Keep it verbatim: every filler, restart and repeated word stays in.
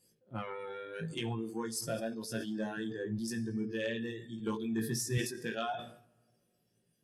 Euh, et on le voit, il se pavane dans sa villa, il a une dizaine de modèles, il leur donne des fessées, et cetera.